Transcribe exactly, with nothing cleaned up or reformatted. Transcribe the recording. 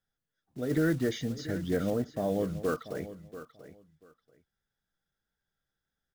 Later editions have generally followed Berkeley.